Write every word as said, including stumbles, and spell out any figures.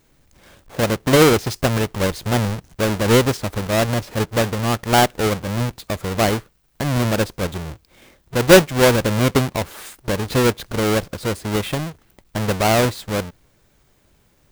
For a play, a system requires money, while the wages of a gardener's helper do not lap over the needs of a wife and numerous progeny. The judge was at a meeting of the Research Growers Association, and the boys were